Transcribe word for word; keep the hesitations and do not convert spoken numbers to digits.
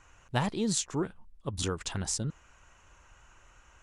"That is true," observed Tennyson.